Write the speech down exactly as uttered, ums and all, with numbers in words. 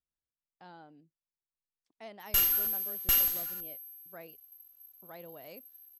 Um, and I remember just like loving it right, right away.